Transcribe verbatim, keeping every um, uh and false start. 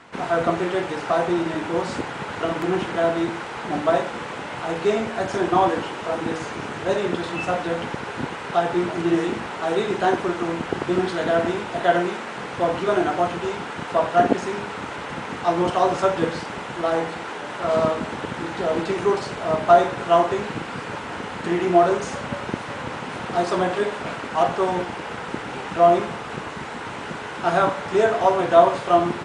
I have completed this five-day course from University Academy, Mumbai. I gained excellent knowledge from this very interesting subject, piping engineering. I am really thankful to University Academy, Academy for giving an opportunity for practicing almost all the subjects, like uh, which, uh, which includes uh, pipe routing, three D models, isometric, ortho drawing. I have cleared all my doubts from